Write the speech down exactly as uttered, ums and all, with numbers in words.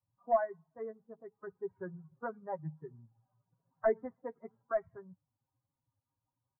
acquired scientific precision from medicine, artistic expression